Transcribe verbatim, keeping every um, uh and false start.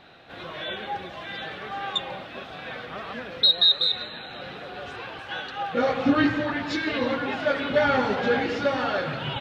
About three forty-two, one hundred seven pounds, Jenny Stein.